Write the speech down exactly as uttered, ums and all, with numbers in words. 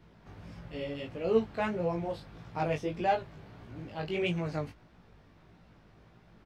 eh, produzcan, lo vamos a reciclar aquí mismo en San Francisco.